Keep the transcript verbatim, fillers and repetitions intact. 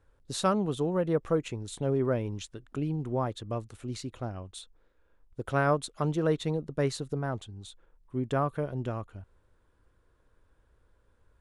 The sun was already approaching the snowy range that gleamed white above the fleecy clouds. The clouds, undulating at the base of the mountains, grew darker and darker.